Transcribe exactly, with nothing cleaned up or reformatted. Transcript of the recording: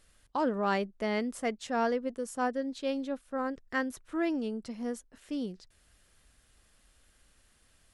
All right then, said Charlie with a sudden change of front and springing to his feet.